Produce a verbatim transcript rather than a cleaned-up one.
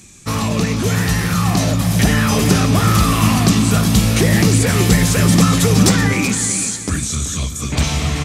Kings and bishops bow to race. Princess of the